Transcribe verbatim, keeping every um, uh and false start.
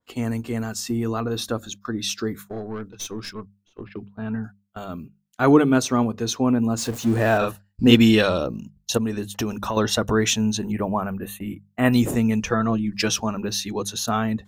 can and cannot see. A lot of this stuff is pretty straightforward, the social social planner. Um, I wouldn't mess around with this one unless if you have maybe um, somebody that's doing color separations and you don't want them to see anything internal. You just want them to see what's assigned.